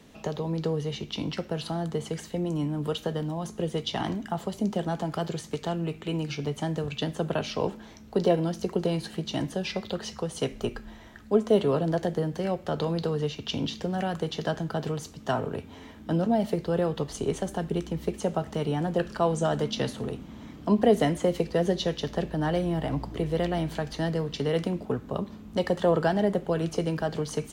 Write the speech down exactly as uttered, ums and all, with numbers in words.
două mii douăzeci și cinci, o persoană de sex feminin în vârstă de nouăsprezece ani a fost internată în cadrul Spitalului Clinic Județean de Urgență Brașov cu diagnosticul de insuficiență șoc toxicoseptic. Ulterior, în data de întâi octombrie două mii douăzeci și cinci, tânăra a decedat în cadrul spitalului. În urma efectuării autopsiei s-a stabilit infecția bacteriană drept cauza a decesului. În prezent se efectuează cercetări penale in rem cu privire la infracțiunea de ucidere din culpă de către organele de poliție din cadrul secției